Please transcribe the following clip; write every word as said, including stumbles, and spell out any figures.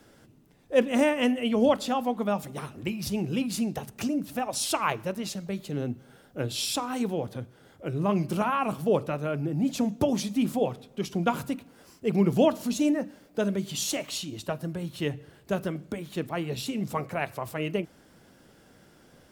En je hoort zelf ook wel van, ja, lezing, lezing, dat klinkt wel saai. Dat is een beetje een, een saai woord, een, een langdradig woord, dat, een, niet zo'n positief woord. Dus toen dacht ik, ik moet een woord verzinnen dat een beetje sexy is. Dat een beetje, dat een beetje waar je zin van krijgt, waarvan je denkt...